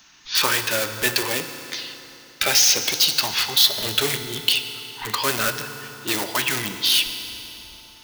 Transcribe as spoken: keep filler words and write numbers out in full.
Farida Bedouet passe sa petite enfance en Dominique, en Grenade et au Royaume-Uni.